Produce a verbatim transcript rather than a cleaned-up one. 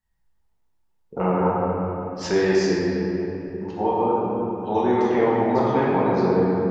Aham. Sei, sei. Vô- Vôlei eu tenho algumas memórias, eu lembro.